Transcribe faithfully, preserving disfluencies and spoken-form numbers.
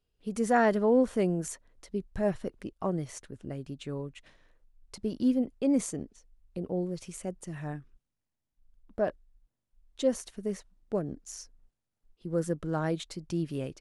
He desired of all things to be perfectly honest with Lady George, to be even innocent in all that he said to her. But just for this once, he was obliged to deviate